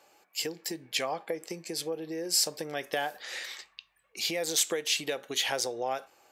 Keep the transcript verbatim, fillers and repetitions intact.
Kilted Jock, I think is what it is, something like that. He has a spreadsheet up which has a lot